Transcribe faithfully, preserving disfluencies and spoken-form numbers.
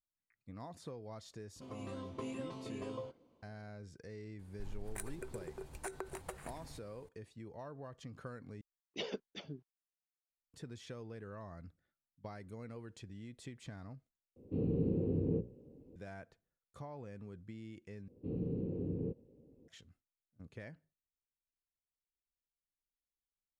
You can also watch this on YouTube as a visual replay. Also, if you are watching currently to the show later on, by going over to the YouTube channel, that call in would be in action. Okay.